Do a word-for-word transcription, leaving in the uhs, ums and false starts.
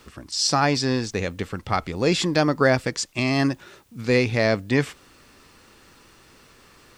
different sizes, they have different population demographics, and they have different